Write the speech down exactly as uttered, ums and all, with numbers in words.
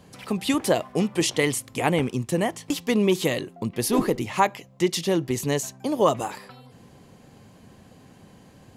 Computer und bestellst gerne im Internet? Ich bin Michael und besuche die H A G Digital Business in Rohrbach.